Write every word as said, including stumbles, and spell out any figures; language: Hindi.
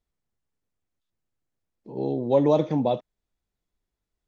तो वर्ल्ड वार की हम बात